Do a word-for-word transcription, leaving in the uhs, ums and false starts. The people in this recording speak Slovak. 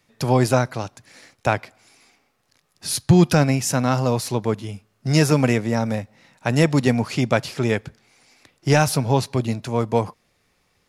tvoj základ. Tak spútaný sa náhle oslobodí, nezomrie v jame a nebude mu chýbať chlieb. Ja som Hospodin tvoj Boh.